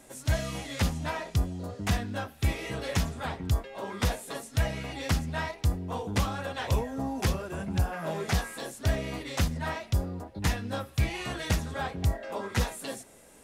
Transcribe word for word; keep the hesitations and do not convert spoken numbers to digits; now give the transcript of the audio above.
It's ladies' night, and the feeling's right. Oh yes, it's ladies' night. Oh what a night. Oh what a night. Oh yes, it's ladies' night, and the feeling's right. Oh yes, it's